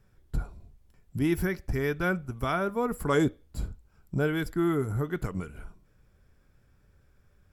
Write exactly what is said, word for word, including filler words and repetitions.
Vi fikk tildelt hver vår fløyt når vi skulle hugge tømmer.